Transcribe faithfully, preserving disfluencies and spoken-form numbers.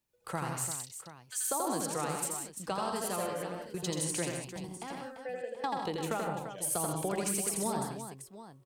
Christ. The psalmist writes, God is our refuge and strength, and ever-present help in trouble. Psalm forty-six one.